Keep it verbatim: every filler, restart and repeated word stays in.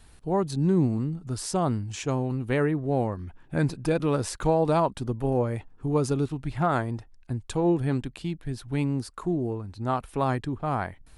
Towards noon the sun shone very warm, and Daedalus called out to the boy, who was a little behind, and told him to keep his wings cool and not fly too high.